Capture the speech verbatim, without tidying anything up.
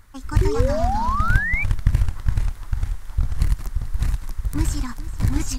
いことよ。むしろむし